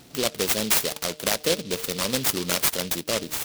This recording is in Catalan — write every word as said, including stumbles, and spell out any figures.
la presència al cràter de fenòmens lunars transitoris.